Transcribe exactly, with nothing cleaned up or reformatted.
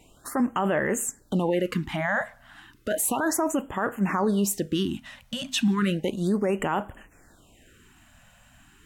from others in a way to compare, but set ourselves apart from how we used to be. Each morning that you wake up,